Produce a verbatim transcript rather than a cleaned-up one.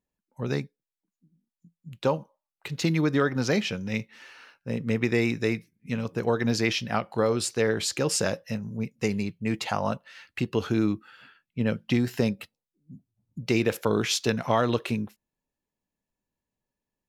or they don't continue with the organization. They, they maybe they they you know the organization outgrows their skill set, and we they need new talent, people who you know do think data first and are looking